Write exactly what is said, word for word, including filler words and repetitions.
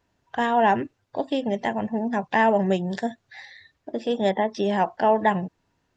cao lắm, có khi người ta còn không học cao bằng mình cơ, có khi người ta chỉ học cao đẳng